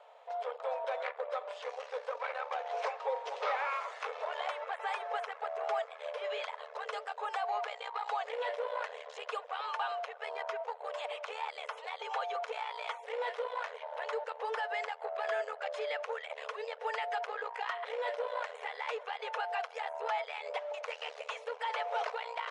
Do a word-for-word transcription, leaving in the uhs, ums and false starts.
Saliva ni paka pia swelenda, iteke isuka de pokwenda.